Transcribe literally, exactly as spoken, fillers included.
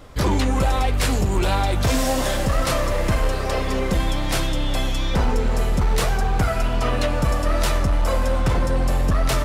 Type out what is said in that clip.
Cool like, cool like you.